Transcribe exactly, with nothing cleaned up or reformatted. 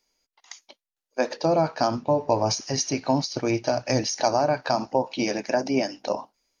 Vektora kampo povas esti konstruita el skalara kampo kiel gradiento.